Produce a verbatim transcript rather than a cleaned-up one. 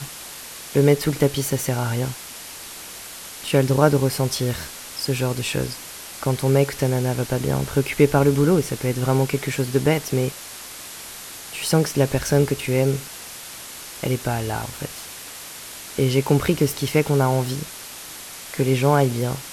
Le mettre sous le tapis, ça sert à rien. Tu as le droit de ressentir ce genre de choses. Quand ton mec ou ta nana va pas bien, préoccupé par le boulot, et ça peut être vraiment quelque chose de bête, mais tu sens que c'est la personne que tu aimes, elle est pas là en fait. Et j'ai compris que ce qui fait qu'on a envie que les gens aillent bien,